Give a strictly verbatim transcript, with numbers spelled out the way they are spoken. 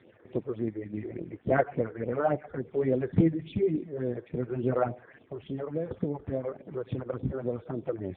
così le, le chiacchiere, le relax, poi alle sedici eh, ci raggiungerà il signor Vescovo per la celebrazione della Santa Messa.